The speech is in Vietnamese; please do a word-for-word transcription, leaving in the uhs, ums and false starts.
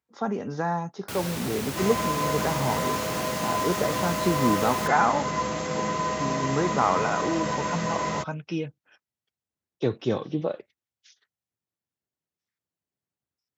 Phát hiện ra chứ không để đến cái lúc người ta hỏi, à, "Ơ, tại sao chưa gửi báo cáo?" Ừm, mới bảo là "U, khó khăn nọ khó khăn kia." Kiểu, kiểu như vậy.